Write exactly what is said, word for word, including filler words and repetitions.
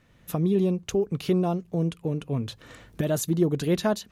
Familien, toten Kindern und, und, und. Wer das Video gedreht hat,